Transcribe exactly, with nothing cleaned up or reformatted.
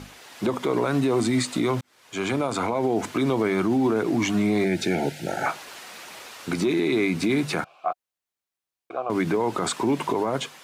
Doktor Lendl zistil, že žena s hlavou v plynovej rúre už nie je tehotná. Kde je jej dieťa? A Janovi dôkaz Krutkovač